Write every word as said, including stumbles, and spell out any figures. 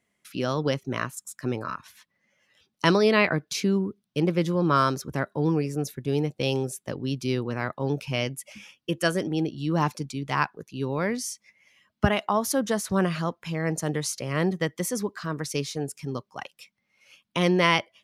feel with masks coming off. Emily and I are two individual moms with our own reasons for doing the things that we do with our own kids. It doesn't mean that you have to do that with yours. But I also just want to help parents understand that this is what conversations can look like, and that